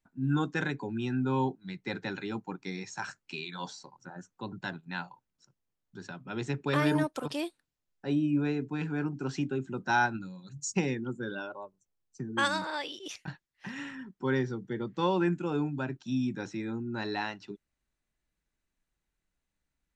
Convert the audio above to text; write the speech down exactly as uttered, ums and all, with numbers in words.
no te recomiendo meterte al río porque es asqueroso, o sea, es contaminado. O sea, o sea, a veces puedes Ay, ver un, no, ¿por qué? ahí ve- puedes ver un trocito ahí flotando, sí, no sé, la verdad. Sí, sí, Ay, por eso, pero todo dentro de un barquito, así, de una lancha,